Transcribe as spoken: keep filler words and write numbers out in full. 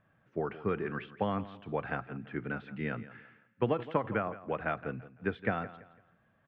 Fort Hood in response to what happened to Vanessa Guillen. But let's talk about what happened. This got